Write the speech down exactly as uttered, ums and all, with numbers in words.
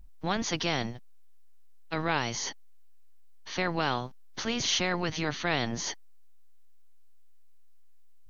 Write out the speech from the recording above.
Once again. Arise. Farewell, please share with your friends.